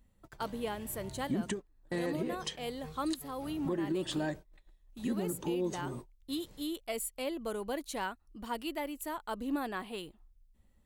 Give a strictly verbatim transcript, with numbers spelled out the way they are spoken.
अभियान संचालक Ramona L Hamzaoui म्हणाले की यूएसएडला ई ई एस एल बरोबरच्या भागीदारीचा अभिमान आहे.